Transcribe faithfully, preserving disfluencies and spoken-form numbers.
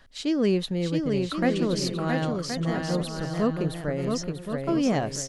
She leaves me she with leaves an incredulous smile and that most provoking phrase, "Oh yes,